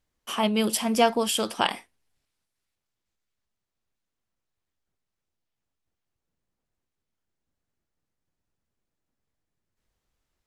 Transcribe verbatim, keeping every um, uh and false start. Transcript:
还没有参加过社团。